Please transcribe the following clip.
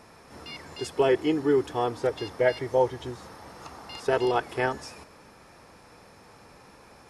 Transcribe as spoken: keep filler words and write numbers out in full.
displayed in real time, such as battery voltages, satellite counts,